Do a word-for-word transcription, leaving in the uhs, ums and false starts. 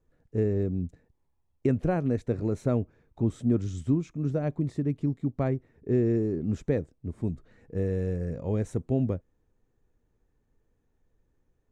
uh, entrar nesta relação com o Senhor Jesus, que nos dá a conhecer aquilo que o Pai uh, nos pede, no fundo, uh, ou essa pomba